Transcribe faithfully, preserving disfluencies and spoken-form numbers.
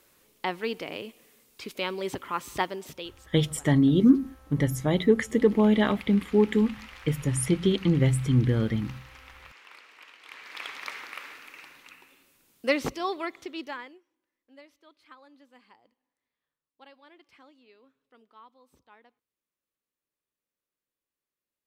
every day to families across seven states. Rechts daneben und das zweithöchste Gebäude auf dem Foto ist das City Investing Building. There's still work to be done and there's still challenges ahead. What I wanted to tell you from Gobble Startup